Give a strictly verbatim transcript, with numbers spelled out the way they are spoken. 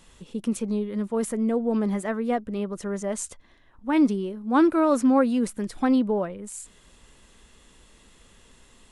He continued in a voice that no woman has ever yet been able to resist. "Wendy, one girl is more use than twenty boys."